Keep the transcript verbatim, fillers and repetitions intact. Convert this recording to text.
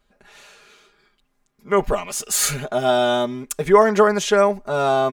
No promises. Um, if you are enjoying the show, um,